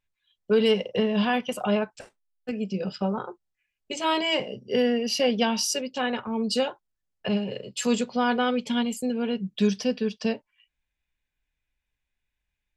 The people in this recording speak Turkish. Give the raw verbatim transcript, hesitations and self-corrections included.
Böyle e, herkes ayakta gidiyor falan. Bir tane e, şey yaşlı bir tane amca e, çocuklardan bir tanesini böyle dürte dürte